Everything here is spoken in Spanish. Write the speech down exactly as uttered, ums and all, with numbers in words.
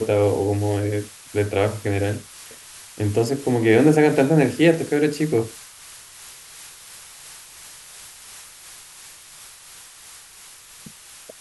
o como de, de trabajo en general. Entonces, como que ¿de dónde sacan tanta energía estos cabros chicos?